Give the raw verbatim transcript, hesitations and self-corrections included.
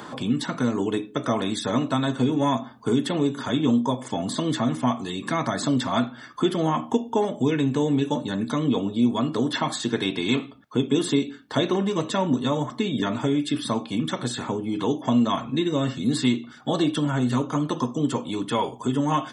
檢測嘅努力不夠理想，但係佢話佢將會啟用國防生產法嚟加大生產。佢仲話谷歌會令到美國人更容易揾到測試嘅地點。佢表示睇到呢個週末有啲人去接受檢測嘅時候遇到困難，呢個顯示我哋仲係有更多嘅工作要做。佢仲話